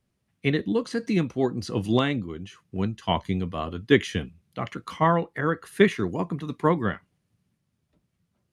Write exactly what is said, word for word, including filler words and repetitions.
And it looks at the importance of language when talking about addiction. Doctor Carl Erik Fisher, welcome to the program.